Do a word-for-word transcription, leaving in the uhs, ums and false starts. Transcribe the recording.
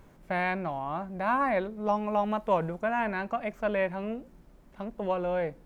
แฟนหรอได้ลองลองมาตรวจดูก็ได้นะก็เอ็กซเรย์ทั้งทั้งตัวเลย